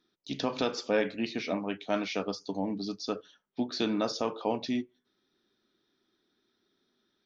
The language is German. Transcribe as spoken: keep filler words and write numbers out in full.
Die Tochter zweier griechisch-amerikanischer Restaurantbesitzer wuchs in Nassau County.